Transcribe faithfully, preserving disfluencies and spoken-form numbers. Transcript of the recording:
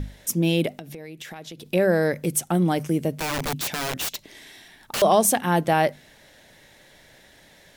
made a very tragic error, it's unlikely that they will be charged. I'll also add that